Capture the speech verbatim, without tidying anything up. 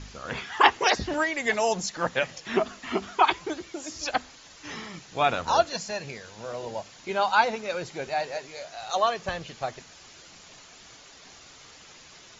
Sorry. I was reading an old script. Whatever. I'll just sit here for a little while. You know, I think that was good. I, I, a lot of times you talk to